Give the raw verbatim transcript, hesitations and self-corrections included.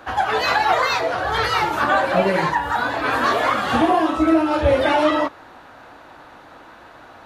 Okay. Sige lang, sige lang ate. Kaya mo.